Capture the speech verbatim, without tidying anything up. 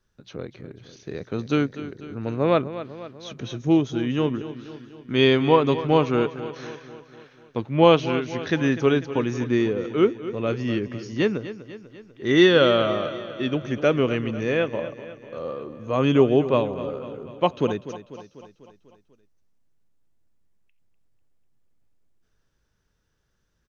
Tu vois, que c'est à cause d'eux que le monde va mal. C'est c'est faux, c'est ignoble. Mais moi, donc moi, je, donc moi, je, je crée des toilettes pour les aider euh, eux dans la vie euh, quotidienne. Et euh, et donc l'État me rémunère euh, vingt mille euros par euh, par toilette.